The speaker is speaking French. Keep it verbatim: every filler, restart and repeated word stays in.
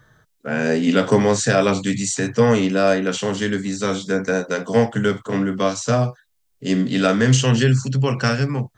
Ben, il a commencé à l'âge de dix-sept ans, il a, il a changé le visage d'un d'un- d'un grand club comme le Barça, et il a même changé le football carrément.